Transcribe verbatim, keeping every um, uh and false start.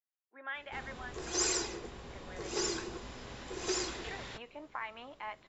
Remind everyone and where they can find me. Sure. You can find me at